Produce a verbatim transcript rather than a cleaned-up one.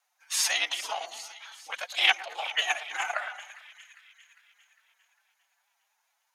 sandy loam with an ample organic matter.